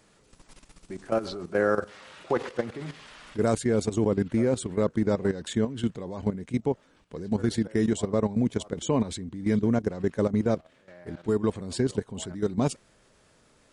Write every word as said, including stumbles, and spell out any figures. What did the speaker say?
Because of their quick thinking. Gracias a su valentía, su rápida reacción y su trabajo en equipo, podemos decir que ellos salvaron a muchas personas, impidiendo una grave calamidad. El pueblo francés les concedió el más